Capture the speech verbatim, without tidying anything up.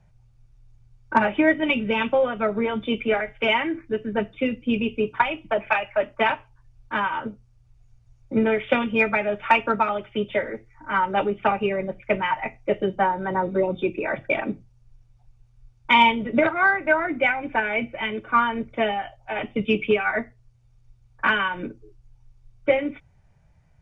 Uh, here's an example of a real G P R scan. This is of two P V C pipes at five foot depth. Um, and they're shown here by those hyperbolic features um, that we saw here in the schematic. This is them in a real G P R scan. And there are there are downsides and cons to uh, to G P R. Um, since